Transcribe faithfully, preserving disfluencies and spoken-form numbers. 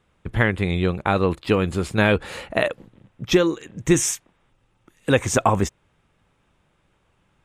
Parenting a young adult joins us now. Uh, Jill, this, like it's obvious